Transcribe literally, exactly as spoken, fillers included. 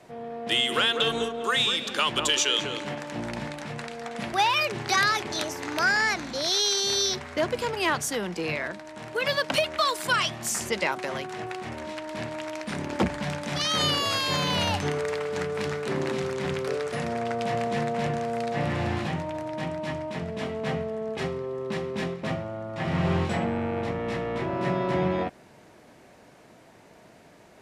The Random Breed Competition. Where doggies, Mommy? They'll be coming out soon, dear. When are the pit bull fights? Sit down, Billy.